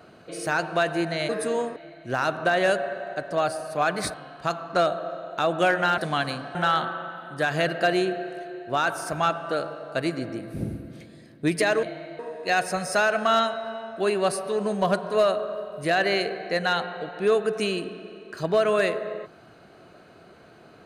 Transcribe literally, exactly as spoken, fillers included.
શાકભાજીને છું લાભદાયક અથવા સ્વાદિષ્ટ ફક્ત અવગણના માનીના જાહેર કરી વાત સમાપ્ત કરી દીધી. વિચારું કે આ સંસારમાં કોઈ વસ્તુનું મહત્ત્વ જ્યારે તેના ઉપયોગથી ખબર હોય